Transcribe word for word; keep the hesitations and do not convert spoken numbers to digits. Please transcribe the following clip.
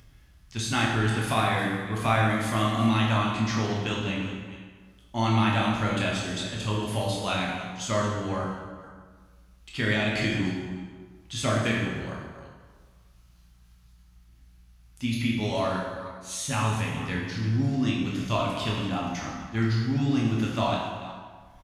The snipers that fired were firing from a Maidan-controlled building on Maidan protesters, a total false flag, to start a war, to carry out a coup, to start a bigger war. These people are salivating, they're drooling with the thought of killing Donald Trump. They're drooling with the thought